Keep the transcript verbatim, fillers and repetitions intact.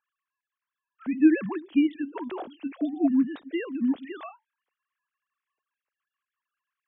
Plus de la moitié cependant se trouve au monastère de Montserrat.